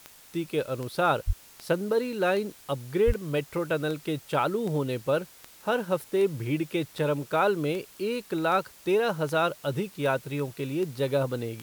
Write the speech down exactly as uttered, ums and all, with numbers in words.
विज्ञप्ति के अनुसार, Sunbury line upgrade metro tunnel के चालू होने पर हर हफ्ते भीड़ के चरमकाल में एक लाख तेरह हजार अधिक यात्रियों के लिए जगह बनेगी।